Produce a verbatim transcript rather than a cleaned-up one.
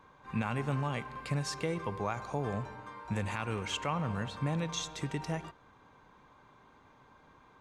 Not even light can escape a black hole. Then how do astronomers manage to detect